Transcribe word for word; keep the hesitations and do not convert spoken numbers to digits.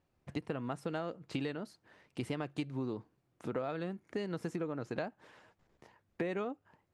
artistas de los más sonados chilenos, que se llama Kid Voodoo. Probablemente, no sé si lo conocerá, pero